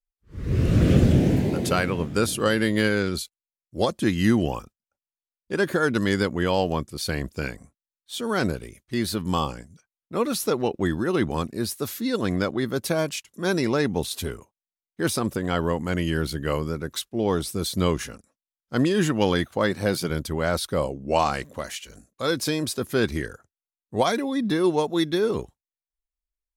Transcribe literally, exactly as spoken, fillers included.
The title of this writing is, What Do You Want? It occurred to me that we all want the same thing. Serenity, peace of mind. Notice that what we really want is the feeling that we've attached many labels to. Here's something I wrote many years ago that explores this notion. I'm usually quite hesitant to ask a why question, but it seems to fit here. Why do we do what we do?